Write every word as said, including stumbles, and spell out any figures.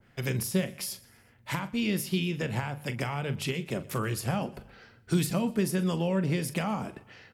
And six, happy is he that hath the God of Jacob for his help, whose hope is in the Lord his God,